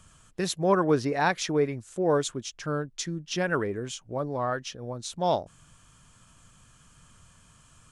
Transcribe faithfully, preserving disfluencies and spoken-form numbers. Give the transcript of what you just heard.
This motor was the actuating force which turned two generators, one large and one small.